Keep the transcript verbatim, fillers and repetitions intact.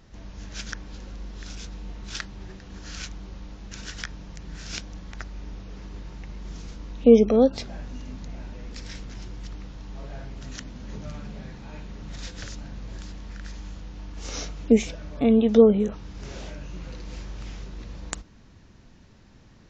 Here's a bullet. You sh and you blow here.